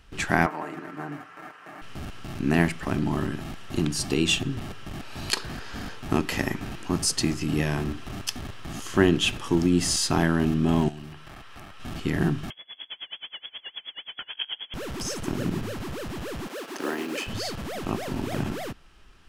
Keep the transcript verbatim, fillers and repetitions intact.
traveling, and then and there's probably more in station. Okay, let's do the um, French police siren moan here. So the range is up a little bit.